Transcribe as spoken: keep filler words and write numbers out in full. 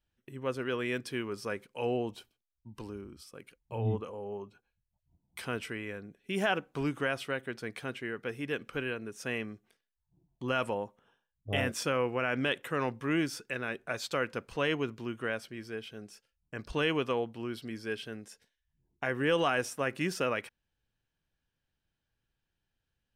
he wasn't really into was like old blues, like old, mm-hmm. old country. And he had bluegrass records and country, but he didn't put it on the same level. Right. And so when I met Colonel Bruce and I, I started to play with bluegrass musicians and play with old blues musicians, I realized, like you said, like